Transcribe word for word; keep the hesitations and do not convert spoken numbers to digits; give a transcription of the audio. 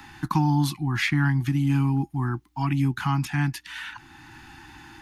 articles or sharing video or audio content.